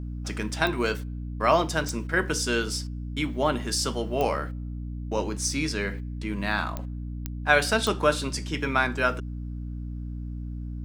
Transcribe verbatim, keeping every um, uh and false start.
to contend with, for all intents and purposes, he won his civil war. What would Caesar do now? Our essential question to keep in mind throughout the